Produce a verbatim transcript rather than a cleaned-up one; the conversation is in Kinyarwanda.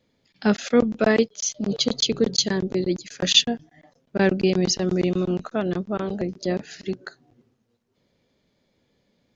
Afrobytes nicyo kigo cya mbere gifasha ba rwiyemezamirimo mu ikoranabuhanga rya Afurika